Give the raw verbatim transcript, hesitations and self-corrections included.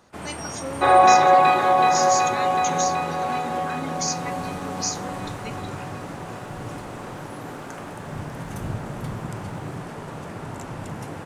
They perform mysterious stratagems, the unexpected with swift victory.